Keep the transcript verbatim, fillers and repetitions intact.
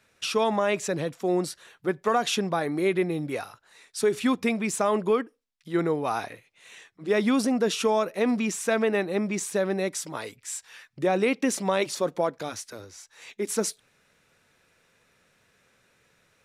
Shure mics and headphones with production by Made in India. So if you think we sound good, you know why. We are using the Shure M V seven and M V seven X mics. They are latest mics for podcasters. It's a